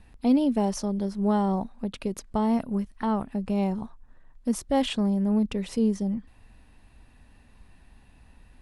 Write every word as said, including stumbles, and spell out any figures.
Any vessel does well which gets by it without a gale, especially in the winter season.